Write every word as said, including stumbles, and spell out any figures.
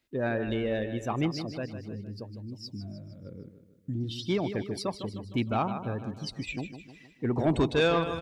Euh, les, euh, les armées ne sont pas des, des organismes euh, unifiés en quelque sorte, il y a des débats, euh, des discussions. Et le grand auteur